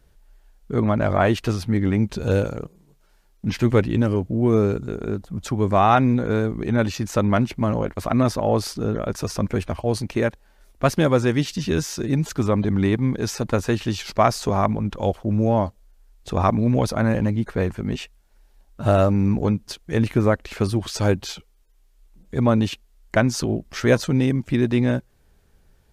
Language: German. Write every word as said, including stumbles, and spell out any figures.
irgendwann erreicht, dass es mir gelingt, äh, ein Stück weit die innere Ruhe äh, zu bewahren. Äh, innerlich sieht es dann manchmal auch etwas anders aus, äh, als das dann vielleicht nach außen kehrt. Was mir aber sehr wichtig ist, insgesamt im Leben, ist tatsächlich Spaß zu haben und auch Humor zu haben. Humor ist eine Energiequelle für mich. Ähm, und ehrlich gesagt, ich versuche es halt immer nicht ganz so schwer zu nehmen, viele Dinge.